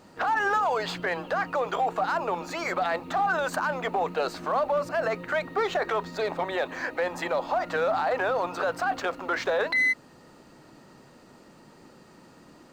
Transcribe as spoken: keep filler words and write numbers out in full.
Hallo, ich bin Duck und rufe an, um Sie über ein tolles Angebot des Frobos Electric Bücherclubs zu informieren. Wenn Sie noch heute eine unserer Zeitschriften bestellen...